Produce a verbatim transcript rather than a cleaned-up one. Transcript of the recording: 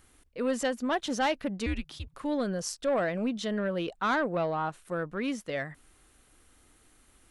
It was as much as I could do to keep cool in the store, and we generally are well off for a breeze there.